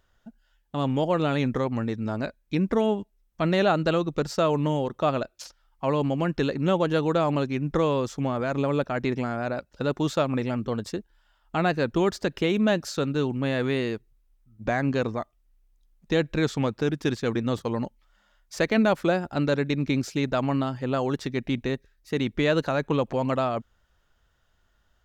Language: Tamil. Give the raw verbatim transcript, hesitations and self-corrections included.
நம்ம மோகன்லாலையும் இன்ட்ரோ பண்ணியிருந்தாங்க. இன்ட்ரோ பண்ணையில் அந்தளவுக்கு பெருசாக ஒன்றும் ஒர்க் ஆகலை, அவ்வளோ மொமெண்ட் இல்லை. இன்னும் கொஞ்சம் கூட அவங்களுக்கு இன்ட்ரோ சும்மா வேறு லெவலில் காட்டியிருக்கலாம், வேறு ஏதாவது புதுசாக பண்ணிக்கலாம்னு தோணுச்சு. ஆனால் டுவோர்ட்ஸ் த கிளைமேக்ஸ் வந்து உண்மையாகவே பேங்கர் தான். தியேட்டரே சும்மா தெரிச்சிருச்சு அப்படின்னு தான் சொல்லணும். செகண்ட் ஹாஃபில் அந்த ரெட்டின் கிங்ஸ்லி, தமன்னா எல்லாம் ஒழிச்சு கட்டிட்டு சரி இப்போயாவது கதைக்குள்ளே போங்கடா